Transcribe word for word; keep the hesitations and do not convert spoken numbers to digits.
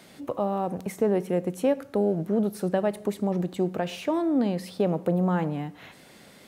Исследователи — это те, кто будут создавать, пусть, может быть, и упрощенные схемы понимания,